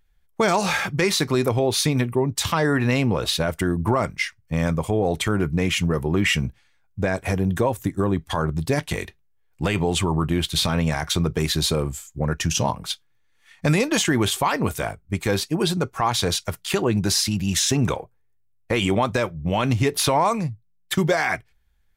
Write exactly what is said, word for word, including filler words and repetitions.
Well, basically, the whole scene had grown tired and aimless after grunge and the whole alternative nation revolution that had engulfed the early part of the decade. Labels were reduced to signing acts on the basis of one or two songs. And the industry was fine with that because it was in the process of killing the C D single. Hey, you want that one hit song? Too bad.